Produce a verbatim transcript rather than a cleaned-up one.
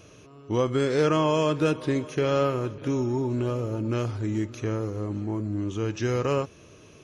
وبإرادتك دون نهيك منزجرا